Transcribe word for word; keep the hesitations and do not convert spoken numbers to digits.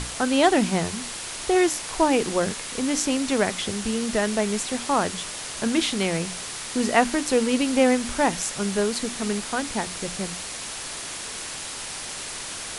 On the other hand, there is quiet work in the same direction being done by Mister Hodge, a missionary, whose efforts are leaving their impress on those who come in contact with him.